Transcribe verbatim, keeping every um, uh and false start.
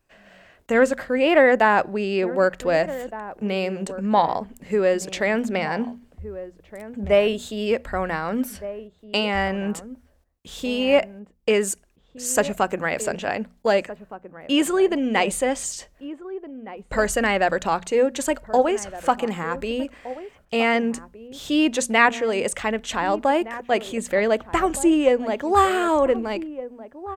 There was a creator that we worked with named Mal, who is a trans man. They, he pronouns. And he is such a fucking ray of sunshine. Like, easily the nicest person I have ever talked to. Just, like, always fucking happy. And he just naturally is kind of childlike. Like, he's very, like, bouncy and, like, loud and, like,